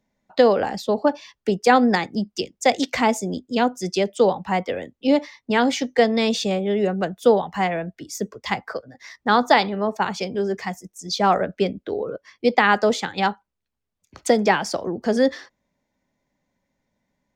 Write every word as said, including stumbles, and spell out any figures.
对我来说会比较难一点。在一开始你要直接做网拍的人，因为你要去跟那些就是原本做网拍的人比是不太可能。然后再来你有没有发现就是开始直销的人变多了，因为大家都想要增加收入，可是